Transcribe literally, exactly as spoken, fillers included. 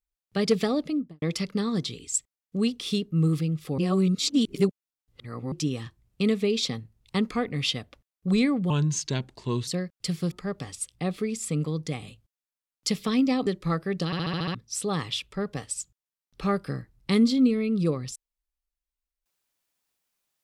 By developing better technologies, we keep moving forward. Idea, innovation, and partnership. We're one step closer to the purpose every single day. To find out at parker dot com slash purpose. Parker, engineering yours.